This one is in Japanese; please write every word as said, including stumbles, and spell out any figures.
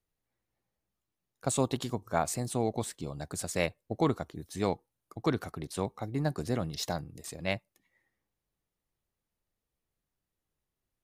仮想敵国が戦争を起こす気をなくさせ、起こる確率を、起こる確率を限りなくゼロにしたんですよね。